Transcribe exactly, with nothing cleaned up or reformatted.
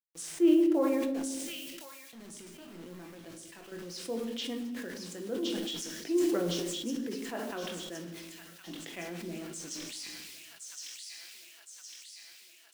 See for yourself. See for yourself. And as you remember that this cupboard was full of chintz curtains and little bunches of pink roses neatly cut out of them, and a pair of nail scissors.